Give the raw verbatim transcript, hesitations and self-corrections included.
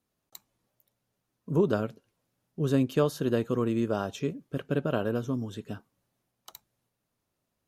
Woodard usa inchiostri dai colori vivaci per preparare la sua musica.